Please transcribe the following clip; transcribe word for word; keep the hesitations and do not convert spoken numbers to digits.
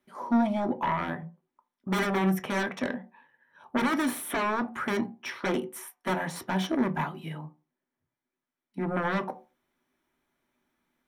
who you are, better known as character? What are the soul print traits that are special about you? Your moral